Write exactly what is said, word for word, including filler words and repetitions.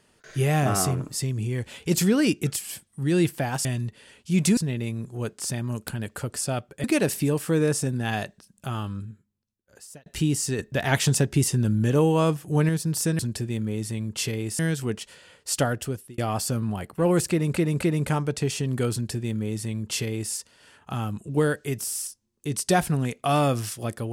Yeah, um, same same here. It's really it's really fast, and you do fascinating what Sammo kind of cooks up. You get a feel for this in that um, set piece, the action set piece in the middle of Winners and Sinners, into the amazing chase, which starts with the awesome like roller skating, kidding, kidding competition, goes into the amazing chase, um, where it's it's definitely of like a